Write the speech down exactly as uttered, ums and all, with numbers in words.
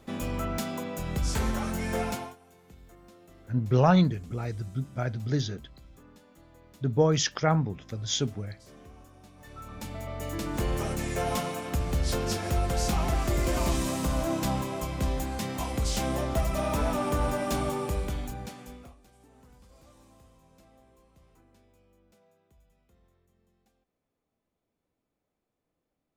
And blinded by the, by the blizzard, the boys scrambled for the subway.